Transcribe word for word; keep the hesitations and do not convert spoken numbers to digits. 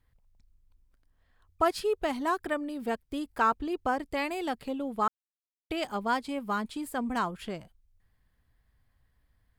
પછી પહેલા ક્રમની વ્યક્તિ કાપલી પર તેણે લખેલું વાક્ય મોટે અવાજે વાંચી સંભળાવશે.